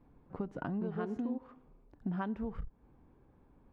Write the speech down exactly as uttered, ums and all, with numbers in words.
kurz angerissen. Ein Handtuch? Ein Handtuch